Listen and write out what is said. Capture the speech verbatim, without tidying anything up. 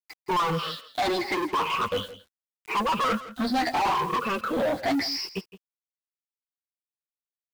was anything but happy. However, I was like, oh, okay, cool, thanks.